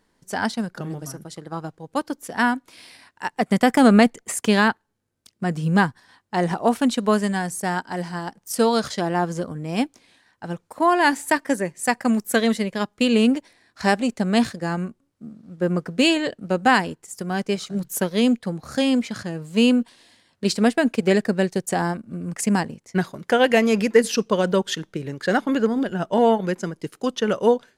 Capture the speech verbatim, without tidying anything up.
תוצאה שמקבלים בסופו של דבר, ואפרופו תוצאה, את נתת כאן באמת סקירה מדהימה, על האופן שבו זה נעשה, על הצורך שעליו זה עונה, אבל כל השק הזה, שק המוצרים שנקרא פילינג, חייב להתמך גם במקביל בבית. זאת אומרת, יש מוצרים תומכים שחייבים להשתמש בהם כדי לקבל תוצאה מקסימלית. נכון. כרגע אני אגיד איזשהו פרדוקס של פילינג. כשאנחנו מדברים על האור, בעצם התפקוד של האור,